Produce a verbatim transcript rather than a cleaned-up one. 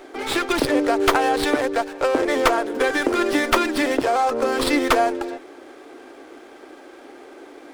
Shuku shaka, aya shaka, only one. Baby, Gucci, Gucci, Jawako, she that.